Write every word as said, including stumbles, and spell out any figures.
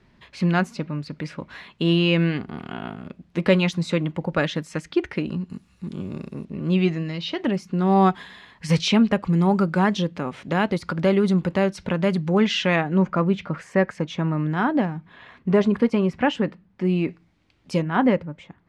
семнадцать я, по-моему, записывала. И ты, конечно, сегодня покупаешь это со скидкой, невиданная щедрость, но зачем так много гаджетов, да? То есть, когда людям пытаются продать больше, ну, в кавычках, секса, чем им надо, даже никто тебя не спрашивает, ты, тебе надо это вообще?